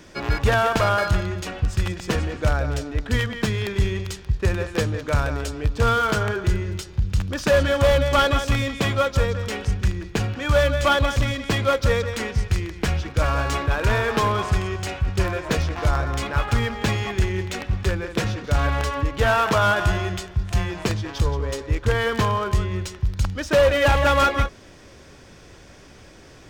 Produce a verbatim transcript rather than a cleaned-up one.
Can't bad it, see say me gone in the crib feeling. Tell her say me gone in me turly. Me say me went for the scene to go check Christy. Me went for the scene to go check Christy. She gone in a limousine. Tell her say she gone in a cream feeling. Tell her say she gone in the garbage. See say she throw away the cream olive. Me say the automatic.